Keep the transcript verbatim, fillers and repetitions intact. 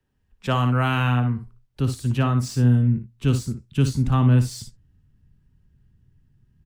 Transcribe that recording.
John Rahm, Dustin Johnson, Justin Justin Thomas.